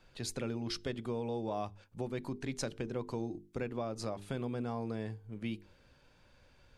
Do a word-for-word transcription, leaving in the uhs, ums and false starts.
Te strelil už päť gólov a vo veku tridsaťpäť rokov predvádza fenomenálne výkony.